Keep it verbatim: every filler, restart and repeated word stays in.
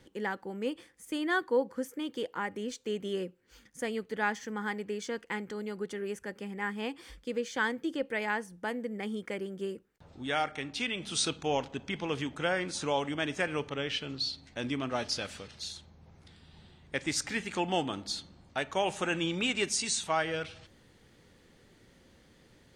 इलाकों में सेना को घुसने के आदेश दे दिए। संयुक्त राष्ट्र महानिदेशक एंटोनियो गुटेरेस का कहना है कि वे शांति के प्रयास बंद नहीं करेंगे। We are continuing to support the people of Ukraine through our humanitarian operations and human rights efforts. At this critical moment, I call for an immediate ceasefire